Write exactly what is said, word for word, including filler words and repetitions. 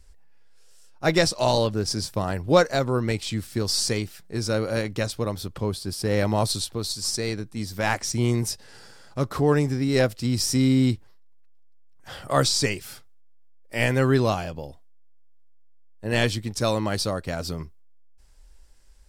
I guess all of this is fine. Whatever makes you feel safe is, I, I guess, what I'm supposed to say. I'm also supposed to say that these vaccines, according to the F D C, are safe and they're reliable. And as you can tell in my sarcasm,